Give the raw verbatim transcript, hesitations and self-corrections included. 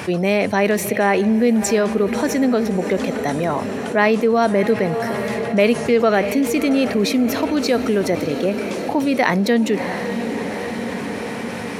로 인해 바이러스가 인근 지역으로 퍼지는 것을 목격했다며 라이드와 메도뱅크, 메릭빌과 같은 시드니 도심 서부 지역 근로자들에게 코비드 안전조